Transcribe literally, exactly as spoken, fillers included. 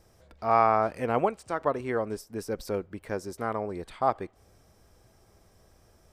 Uh, and I wanted to talk about it here on this, this episode because it's not only a topic,